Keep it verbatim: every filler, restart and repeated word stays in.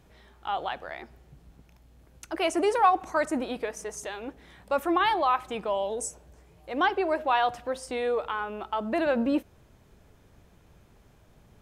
uh, library. Okay, so these are all parts of the ecosystem, but for my lofty goals, it might be worthwhile to pursue um, a bit of a beef